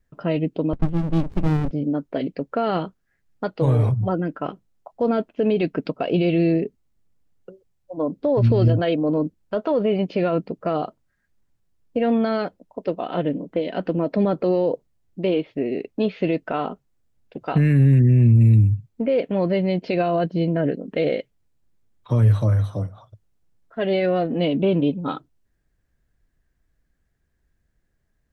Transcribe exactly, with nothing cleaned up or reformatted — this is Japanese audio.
変えるとまた全然違う味になったりとか、あと、はいはい。まあなんか、ココナッツミルクとか入れるものと、そうじゃうん。ないものだと全然違うとか、いろんなことがあるので、あとまあトマトベースにするかとか、うんうんうんうん。で、もう全然違う味になるので、はいはいはいはカレーはね、便利な